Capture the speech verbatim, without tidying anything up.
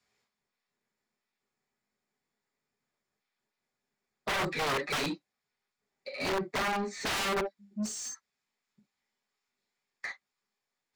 Ok, ok. Entonces,